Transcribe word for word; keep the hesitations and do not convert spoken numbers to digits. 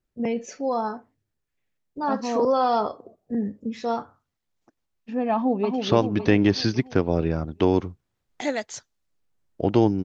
没错。那除然后了，嗯，你说。说然后五月天，Kutsal bir dengesizlik de var yani doğru. Evet. O da onun